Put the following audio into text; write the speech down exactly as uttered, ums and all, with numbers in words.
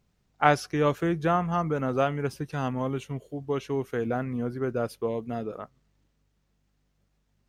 از قیافه جمع هم به نظر میرسه که همه حالشون خوب باشه و فعلا نیازی به دست به آب ندارن.